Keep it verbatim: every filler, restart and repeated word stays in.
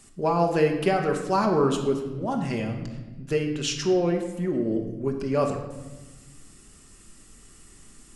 While they gather flowers with one hand, they destroy fuel with the other.